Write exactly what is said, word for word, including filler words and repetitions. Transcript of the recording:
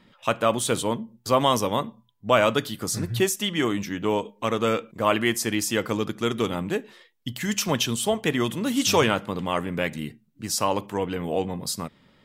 Hatta bu sezon zaman zaman bayağı dakikasını Hı-hı. kestiği bir oyuncuydu. O arada galibiyet serisi yakaladıkları dönemde iki üç maçın son periyodunda hiç Hı-hı. oynatmadı Marvin Bagley'i. Bir sağlık problemi olmamasına.